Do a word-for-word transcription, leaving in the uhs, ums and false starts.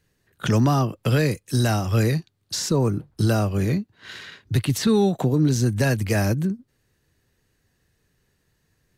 כלומר, רה, לה, רה, סול, לה, רה. בקיצור, קוראים לזה דד גד.